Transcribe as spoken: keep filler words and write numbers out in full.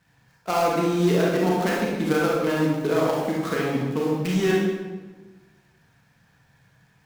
uh, the uh, democratic development uh, of Ukraine will be